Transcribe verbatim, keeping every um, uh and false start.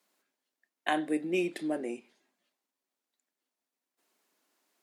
and we need money.